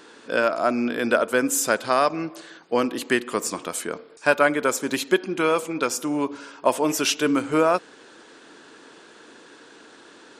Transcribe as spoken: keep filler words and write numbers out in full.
äh, an, in der Adventszeit haben. Und ich bete kurz noch dafür. Herr, danke, dass wir dich bitten dürfen, dass du auf unsere Stimme hörst.